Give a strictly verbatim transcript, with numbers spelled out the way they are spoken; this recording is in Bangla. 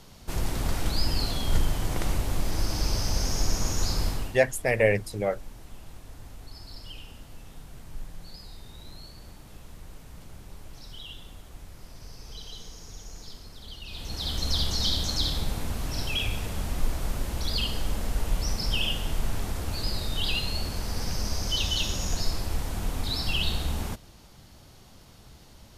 জ্যাক স্নাইডারের ছিল আর